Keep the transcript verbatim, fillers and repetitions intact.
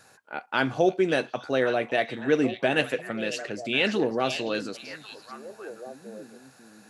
I'm hoping that a player like that could really benefit from this because D'Angelo Russell is a